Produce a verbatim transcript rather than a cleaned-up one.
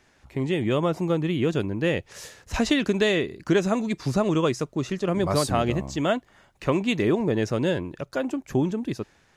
굉장히 위험한 순간들이 이어졌는데 사실 근데 그래서 한국이 부상 우려가 있었고 실제로 한 명 부상을 당하긴 했지만 경기 내용 면에서는 약간 좀 좋은 점도 있었죠.